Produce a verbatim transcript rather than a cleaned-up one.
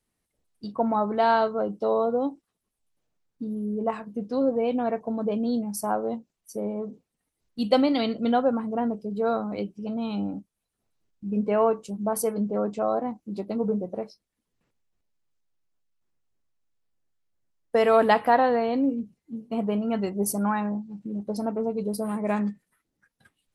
y cómo hablaba y todo, y las actitudes de él no era como de niño, ¿sabes? Se- y también mi, mi novio es más grande que yo, él tiene veintiocho, va a ser veintiocho ahora, y yo tengo veintitrés. Pero la cara de él es de niño de diecinueve, la persona piensa que yo soy más grande.